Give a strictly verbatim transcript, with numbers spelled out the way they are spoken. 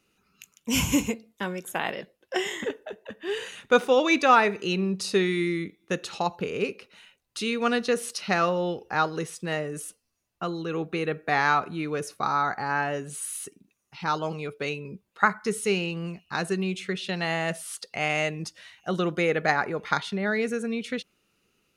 I'm excited. Before we dive into the topic, do you want to just tell our listeners a little bit about you as far as how long you've been practicing as a nutritionist and a little bit about your passion areas as a nutritionist?